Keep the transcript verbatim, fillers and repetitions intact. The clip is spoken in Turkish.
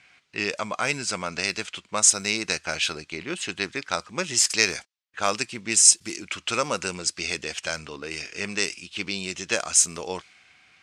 Eee, ama aynı zamanda hedef tutmazsa neye de karşılık geliyor? Sürdürülebilir kalkınma riskleri. Kaldı ki biz bir tutturamadığımız bir hedeften dolayı hem de iki bin yedide aslında or